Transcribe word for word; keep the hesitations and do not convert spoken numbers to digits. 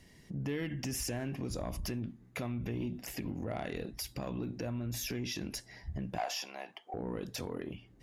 Their dissent was often conveyed through riots, public demonstrations, and passionate oratory.